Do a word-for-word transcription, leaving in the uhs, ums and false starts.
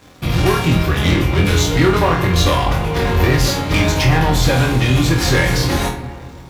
Working for you in the spirit of Arkansas, this is Channel seven News at six.